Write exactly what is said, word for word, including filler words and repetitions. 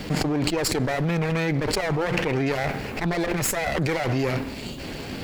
कबूल किया। उसके बाद में इन्होंने एक बच्चा अबॉर्ट कर दिया, हमल अपने साथ गिरा दिया।